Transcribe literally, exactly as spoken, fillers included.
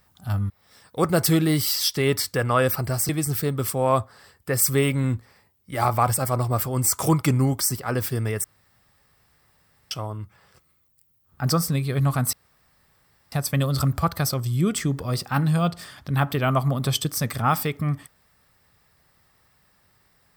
Ähm. Und natürlich steht der neue Fantastische Tierwesen-Film bevor. Deswegen, ja, war das einfach nochmal für uns Grund genug, sich alle Filme jetzt schauen. Ansonsten lege ich euch noch ans Herz, wenn ihr unseren Podcast auf YouTube euch anhört, dann habt ihr da nochmal unterstützende Grafiken